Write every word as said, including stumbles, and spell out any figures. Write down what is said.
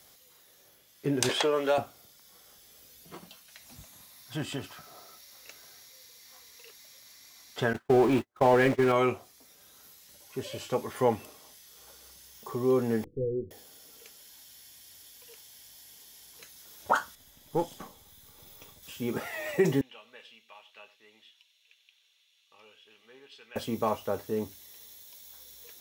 into the cylinder. This is just ten forty car engine oil, just to stop it from corroding inside. Whoop! See, engines are messy bastard things. Honestly, it's a messy bastard thing.